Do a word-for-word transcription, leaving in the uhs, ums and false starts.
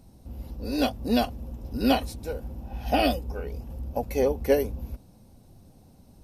Nut, nut, nutster, hungry. Okay, okay.